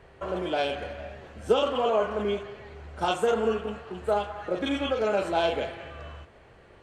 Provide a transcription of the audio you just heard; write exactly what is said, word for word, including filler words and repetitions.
मी लायक आहे, जर तुम्हाला वाटलं मी खासदार म्हणून तुमचा प्रतिनिधित्व करण्यास लायक आहे